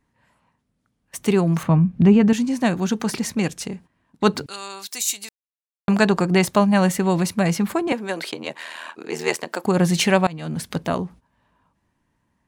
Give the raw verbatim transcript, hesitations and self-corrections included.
с триумфом. Да я даже не знаю, уже после смерти. Вот в тысяча девятьсот году, когда исполнялась его восьмая симфония в Мюнхене, известно, какое разочарование он испытал.